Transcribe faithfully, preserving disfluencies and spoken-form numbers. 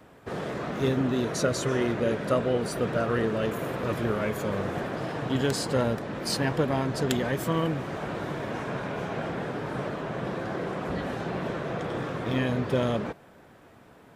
in the accessory that doubles the battery life of your iPhone. You just uh, snap it onto the iPhone and uh,